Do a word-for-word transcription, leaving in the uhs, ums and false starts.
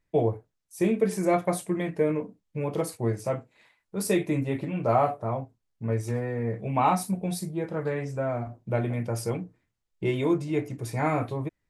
Pô, sem precisar ficar suplementando com outras coisas, sabe? Eu sei que tem dia que não dá, tal, mas é o máximo conseguir através da, da alimentação. E aí, o dia, tipo assim, ah, tô